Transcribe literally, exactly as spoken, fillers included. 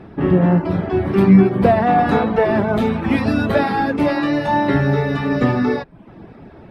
You bow down, you bow down.